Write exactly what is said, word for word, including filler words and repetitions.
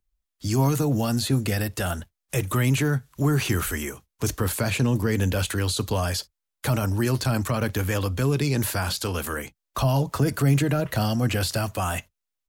You're the ones who get it done. At Grainger, we're here for you with professional-grade industrial supplies. Count on real-time product availability and fast delivery. Call, click Grainger dot com, or just stop by.